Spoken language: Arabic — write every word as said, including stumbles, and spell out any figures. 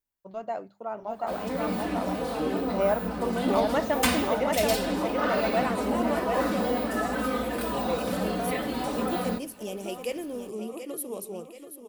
الموضوع ده أو يدخلوا على الموقع أو أيًا كان هيعرفوا يدخلوا منه أو مثلًا ممكن يسجلوا العيال كان نفسي يعني هيتجنن ونروح الأقصر وأسوان.